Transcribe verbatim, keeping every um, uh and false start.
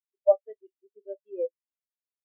What's the difficulty is?